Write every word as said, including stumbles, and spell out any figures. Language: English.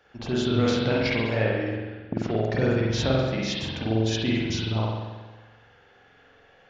enters the residential area before curving southeast towards Stevenson Up.